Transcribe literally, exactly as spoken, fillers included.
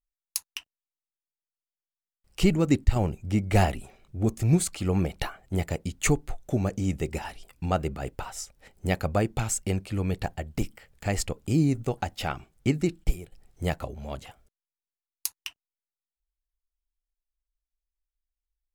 Kidwa dhi town gi gari, wuoth nus kilomita nyaka ichop kuma iidhe gari, madhi bypass. Nyaka bypass en kilomita adek, kaisto iidho acham, idhi tir nyaka Umoja.